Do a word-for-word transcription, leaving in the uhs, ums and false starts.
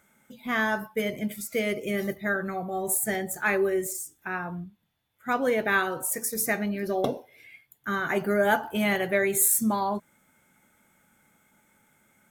have been interested in the paranormal since I was um, probably about six or seven years old. Uh, I grew up in a very small